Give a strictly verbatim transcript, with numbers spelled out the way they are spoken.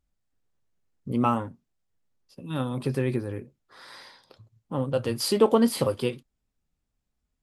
にまん。うん、削れる削れる。うん、だってシードコネクションがけ